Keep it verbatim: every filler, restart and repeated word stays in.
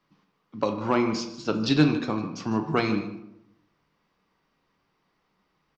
about brains that didn't come from a brain.